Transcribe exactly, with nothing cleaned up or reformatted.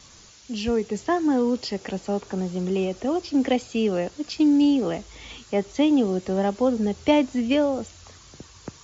Джой, ты самая лучшая красотка на земле. Ты очень красивая, очень милая. Я оцениваю твою работу на пять звезд.